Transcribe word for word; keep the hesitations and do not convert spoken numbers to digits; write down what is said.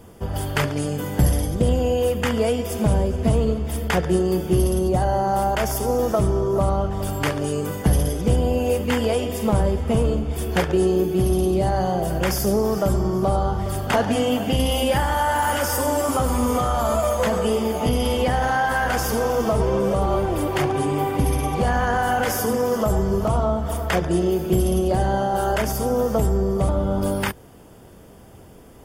حبيبي يا رسول الله يمين alleviate my pain حبيبي يا رسول الله حبيبي يا رسول الله حبيبي يا رسول الله حبيبي يا رسول الله حبيبي يا رسول الله